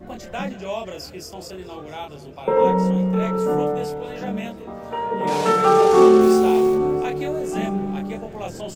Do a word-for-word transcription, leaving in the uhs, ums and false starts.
A quantidade de obras que estão sendo inauguradas no Paraná, que são entregues fruto desse planejamento e a organização do Estado. Aqui é um exemplo, aqui a população